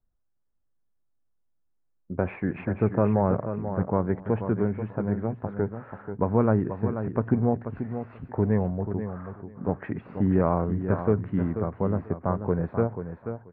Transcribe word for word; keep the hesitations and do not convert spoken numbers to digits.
Bah, je suis, je suis totalement euh, d'accord avec toi. Je te donne juste un exemple parce que bah voilà, il- c'est c'est pas tout le monde qui s'y connaît en moto. Donc si- s'il y a une personne qui bah voilà, c'est pas un connaisseur,